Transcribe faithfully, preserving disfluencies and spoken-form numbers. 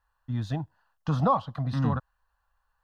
using does not. It can be stored. Mm.